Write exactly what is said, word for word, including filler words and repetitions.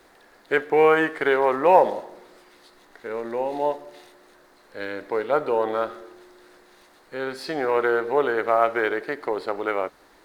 E poi creò l'uomo, creò l'uomo e poi la donna, e il Signore voleva avere che cosa voleva?